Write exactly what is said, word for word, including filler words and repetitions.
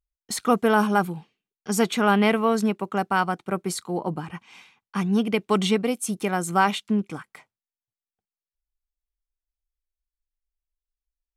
Sklopila hlavu. Začala nervózně poklepávat propiskou obar a někde pod žebry cítila zvláštní tlak.